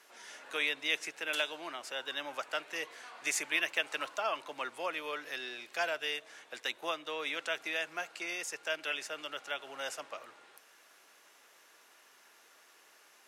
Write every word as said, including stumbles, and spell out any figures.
que hoy en día existen en la comuna. O sea, tenemos bastantes disciplinas que antes no estaban, como el voleibol, el karate, el taekwondo y otras actividades más que se están realizando en nuestra comuna de San Pablo.